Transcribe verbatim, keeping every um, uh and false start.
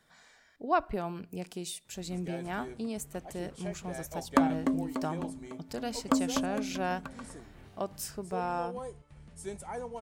łapią jakieś przeziębienia i niestety muszą zostać parę dni w domu. O tyle się cieszę, że od chyba